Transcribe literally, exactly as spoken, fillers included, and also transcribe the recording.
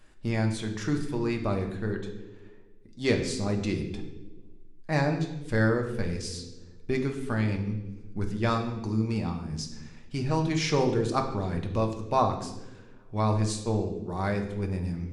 He answered truthfully by a curt, "Yes, I did." And, fair of face, big of frame, with young, gloomy eyes, he held his shoulders upright above the box, while his soul writhed within him.